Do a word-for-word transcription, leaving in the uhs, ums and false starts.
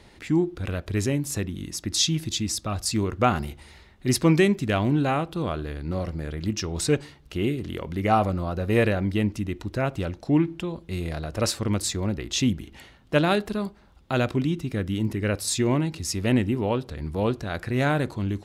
più per la presenza di specifici spazi urbani, rispondenti da un lato alle norme religiose che li obbligavano ad avere ambienti deputati al culto e alla trasformazione dei cibi, dall'altro alla politica di integrazione che si venne di volta in volta a creare con le